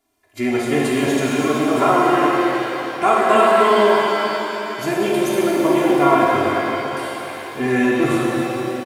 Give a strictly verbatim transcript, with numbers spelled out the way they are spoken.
Gdzie na świecie jeszcze żyły dinozaury? Tak dawno, że nikt już tego nie pamięta. Yy,